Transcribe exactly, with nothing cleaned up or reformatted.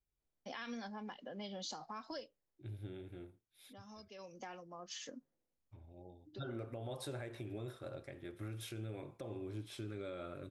阿姆上他买的那种小花卉，嗯哼嗯哼，然后给我们家龙猫吃。哦，那对，龙龙猫吃的还挺温和的感觉，不是吃那种动物，是吃那个